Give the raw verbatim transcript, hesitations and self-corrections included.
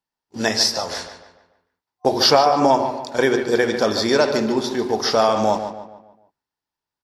nestalo. Pokušavamo revitalizirati industriju, pokušavamo